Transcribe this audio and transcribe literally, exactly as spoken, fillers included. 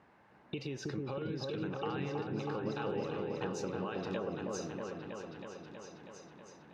It is composed of an iron-nickel alloy and some light elements.